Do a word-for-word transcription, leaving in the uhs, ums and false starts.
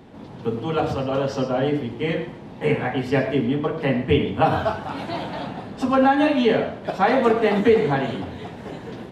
Betullah saudara-saudari fikir, eh Rais Yatim ni berkempen lah. Sebenarnya iya, saya berkempen hari ini.